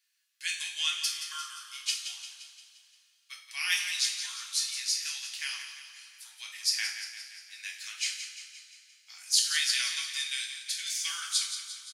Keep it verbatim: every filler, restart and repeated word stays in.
been the one to murder each one. But by his words, he is held accountable for what has happened in that country. Uh, it's crazy. I looked into two-thirds of